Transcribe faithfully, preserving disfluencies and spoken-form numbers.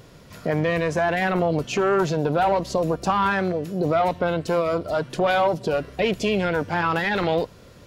And then as that animal matures and develops over time, will develop into a, a twelve to eighteen hundred pound animal.